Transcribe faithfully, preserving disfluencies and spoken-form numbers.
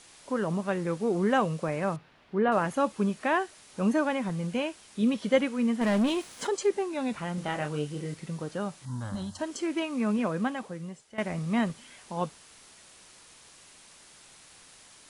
그걸 넘어가려고 올라온 거예요. 올라와서 보니까 영사관에 갔는데 이미 기다리고 있는 사람이 천칠백 명에 달한다라고 얘기를 들은 거죠. 네. 이 천칠백 명이 얼마나 걸리는 숫자라면 어,